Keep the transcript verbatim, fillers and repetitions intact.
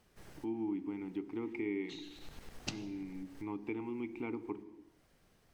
Uy, bueno, yo creo que mm, no tenemos muy claro por